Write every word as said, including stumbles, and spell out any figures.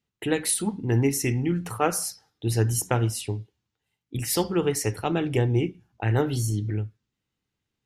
Claquesous n'a laissé nulle trace de sa disparition, il semblerait s'être amalgamé à l'invisible.